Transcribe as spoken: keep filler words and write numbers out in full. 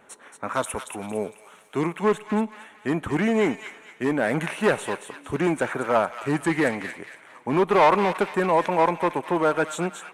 анхаарч болдгоо юм уу? Дөрөвдүгээрт нь энэ төрийн энэ ангиллын асуудал, төрийн захиргаа, тэзэгийн ангил гэх. Өнөөдөр орон нутагт энэ олон оронтой дутуу байгаа чинь